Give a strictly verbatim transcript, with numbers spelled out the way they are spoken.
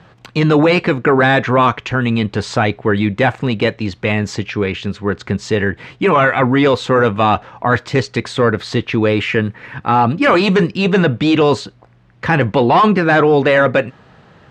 in the wake of garage rock turning into psych, where you definitely get these band situations where it's considered, you know, a, a real sort of uh, artistic sort of situation. Um, you know, even even the Beatles kind of belong to that old era, but